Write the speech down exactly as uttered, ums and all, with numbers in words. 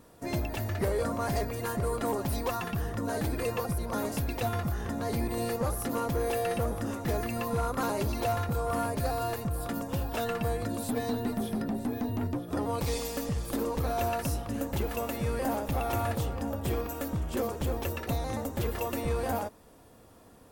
Girl, you're my Emmy, I don't know Tiwa. Now you dey bust in my speaker. Now you dey bust in my brain. Oh, girl, you are my healer. No, I got it, and I'm ready to spend it. I'm again so classy. Joe for me, oh yeah, party. Joe, Joe, Joe. Joe for me, oh yeah.